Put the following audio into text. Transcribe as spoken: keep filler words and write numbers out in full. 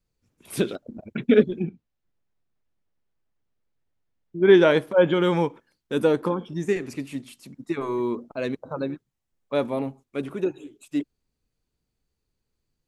这是Désolé, j'arrive pas à dire le mot. Attends, comment tu disais? Parce que tu, tu, tu mettais au, à la mi- à la mi- Ouais, pardon. Bah, du coup, toi, tu tu t'es